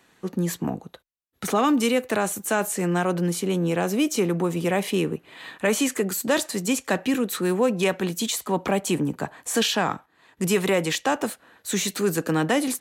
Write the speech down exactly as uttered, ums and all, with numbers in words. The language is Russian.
не смогут. По словам директора Ассоциации народонаселения и развития Любови Ерофеевой, российское государство здесь копирует своего геополитического противника – США, где в ряде штатов существует законодательство,